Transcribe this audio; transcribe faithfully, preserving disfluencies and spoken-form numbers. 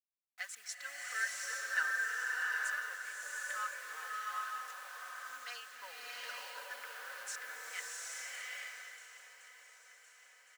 As he still heard Zip pounding, several people were talking all at once. He made bold to open the door and step in.